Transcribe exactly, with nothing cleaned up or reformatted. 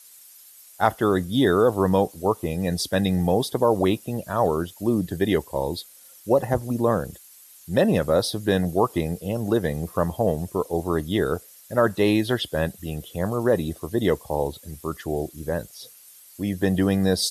After a year of remote working and spending most of our waking hours glued to video calls, what have we learned? Many of us have been working and living from home for over a year, and our days are spent being camera ready for video calls and virtual events. We've been doing this